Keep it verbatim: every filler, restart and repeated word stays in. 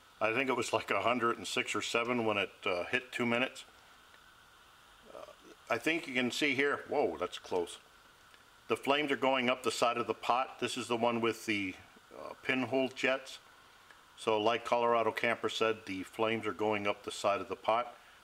I think it was like a hundred and six or seven when it uh, hit two minutes. Uh, I think you can see here, whoa, that's close. The flames are going up the side of the pot. This is the one with the uh, pinhole jets. So like Colorado Camper said, the flames are going up the side of the pot.